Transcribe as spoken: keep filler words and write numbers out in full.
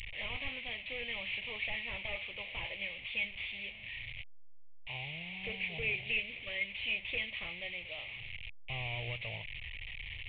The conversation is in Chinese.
然后他们反正就是那种石头山上到处都画的那种天梯，哦，就是为灵魂去天堂的那个。哦，我懂了。